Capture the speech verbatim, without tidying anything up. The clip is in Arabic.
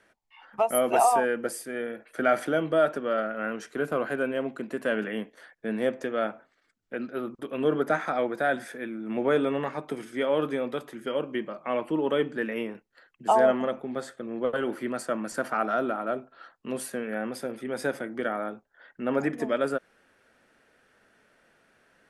اه بس بس اه. بس في الافلام بقى تبقى يعني مشكلتها الوحيده ان هي ممكن تتعب العين، لان هي بتبقى ال- النور بتاعها او بتاع الف- الموبايل اللي انا حاطه في الفي ار دي، نضاره الفي ار بيبقى على طول قريب للعين. مش زي لما انا اه. اكون ماسك الموبايل وفي مثلا مسافه على الاقل على الاقل نص، يعني مثلا في مسافه كبيره على الاقل، انما دي بتبقى ايوه. لازقه.